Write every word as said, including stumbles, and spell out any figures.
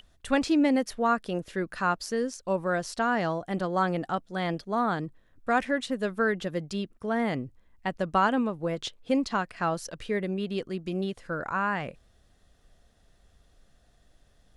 Twenty minutes walking through copses, over a stile, and along an upland lawn brought her to the verge of a deep glen, at the bottom of which Hintock House appeared immediately beneath her eye.